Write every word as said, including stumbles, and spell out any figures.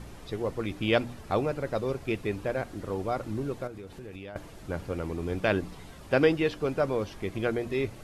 Chegou a policía a un atracador que tentara roubar nun local de hostelería na zona monumental. Tamén lles contamos que finalmente